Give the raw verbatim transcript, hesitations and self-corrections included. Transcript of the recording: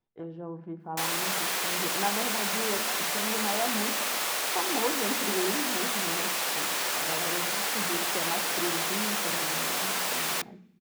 Eu já ouvi falar muito Xing. Na verdade, o Chiang Mai é muito famoso entre eles mesmo, né? Tipo, a galera descobriu que é mais friozinho também, né?